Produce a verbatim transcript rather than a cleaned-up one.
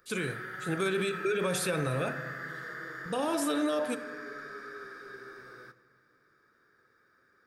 Sürüyor. Şimdi böyle bir böyle başlayanlar var. Bazıları ne yapıyor?